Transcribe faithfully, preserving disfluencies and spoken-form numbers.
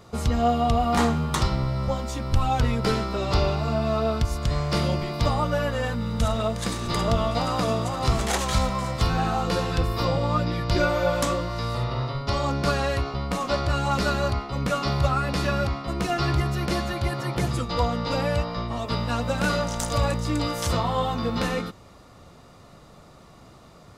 Once you party with us, you'll be falling in love. Oh, California girls, one way or another, I'm gonna find you. I'm gonna get you, get you, get you, get you. One way or another, write you a song to make